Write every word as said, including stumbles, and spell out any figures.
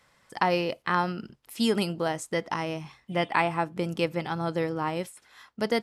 I am feeling blessed that I that I have been given another life. But at